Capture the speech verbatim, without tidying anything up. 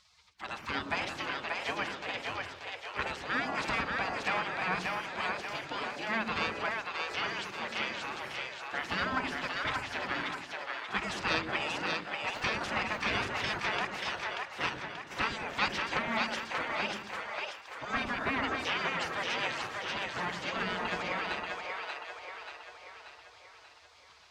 For the best and the newest people, for as long as they have been known past people hear the name where the name is the occasion. There's always the question. What is that reason? It seems like a great intellect. Doesn't much as much as for me. Who ever heard of James for she is for she is for still in New Year?